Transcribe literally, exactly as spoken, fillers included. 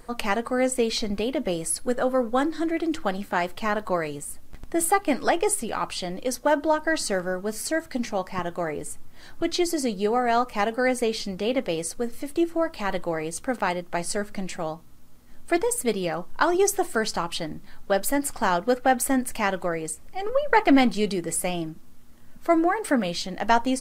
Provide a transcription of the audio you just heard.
A categorization database with over one hundred twenty-five categories. The second legacy option is WebBlocker Server with Surf Control categories, which uses a U R L categorization database with fifty-four categories provided by Surf Control. For this video, I'll use the first option, WebSense Cloud with WebSense categories, and we recommend you do the same. For more information about these